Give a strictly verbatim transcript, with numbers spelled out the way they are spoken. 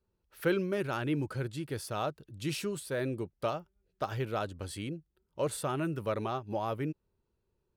film میں رانی مکھرجی کے ساتھ جشو سین گپتا، طاہر راج بھسین اور سانند ورما معاون